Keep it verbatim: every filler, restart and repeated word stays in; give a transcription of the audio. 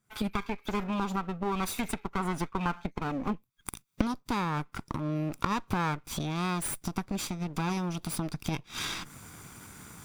Czyli takie, które można by było na świecie pokazać jako marki premium. No tak, um, Apart jest, to tak mi się wydaje, że to są takie